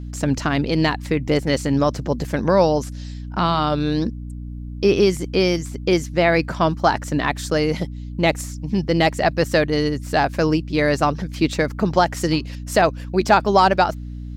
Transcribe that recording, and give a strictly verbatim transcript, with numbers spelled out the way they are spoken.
some time in that food business in multiple different roles, um, is is is very complex. And actually, next the next episode is uh, for leap year is on the future of complexity. So we talk a lot about